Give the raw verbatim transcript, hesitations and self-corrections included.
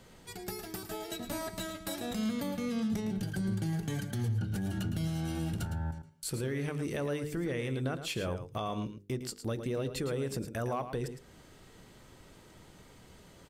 So there you have the L A three A in a nutshell. Um, it's like the L A two A, it's an L O P based